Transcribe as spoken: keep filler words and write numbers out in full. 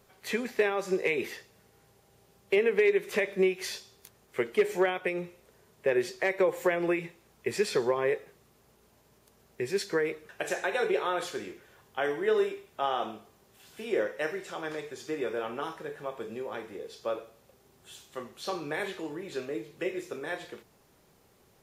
two thousand eight. Innovative techniques for gift wrapping that is eco-friendly. Is this a riot? Is this great? I, I gotta be honest with you. I really um, fear every time I make this video that I'm not gonna come up with new ideas. But from some magical reason, maybe, maybe it's the magic of